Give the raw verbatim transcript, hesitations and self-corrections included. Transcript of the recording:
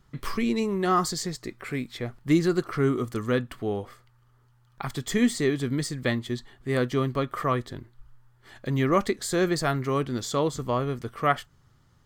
Preening narcissistic creature, these are the crew of the Red Dwarf. After two series of misadventures, they are joined by Kryten, a neurotic service android and the sole survivor of the crash.